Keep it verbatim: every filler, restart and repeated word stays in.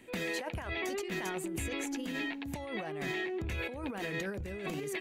Check out the two thousand sixteen four runner. four runner durability is